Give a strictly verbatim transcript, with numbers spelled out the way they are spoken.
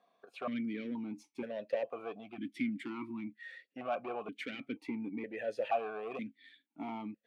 throwing the elements in on top of it, and you get a team traveling, you might be able to trap a team that maybe has a higher rating. Um,